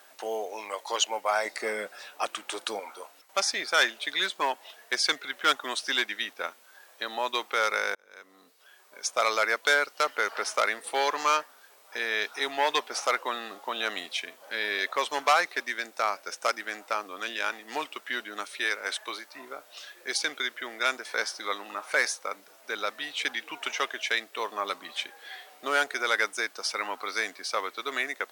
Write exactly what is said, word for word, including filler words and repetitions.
un po' un cosmobike a tutto tondo. Ma sì, sai, il ciclismo è sempre di più anche uno stile di vita, è un modo per ehm, stare all'aria aperta, per, per stare in forma, è, è un modo per stare con, con gli amici. E Cosmobike è diventata, sta diventando negli anni molto più di una fiera espositiva, è sempre di più un grande festival, una festa della bici e di tutto ciò che c'è intorno alla bici. Noi anche della Gazzetta saremo presenti sabato e domenica